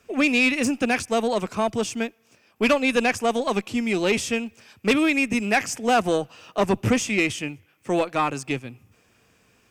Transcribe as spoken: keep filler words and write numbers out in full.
we need isn't the next level of accomplishment. We don't need the next level of accumulation. Maybe we need the next level of appreciation for what God has given.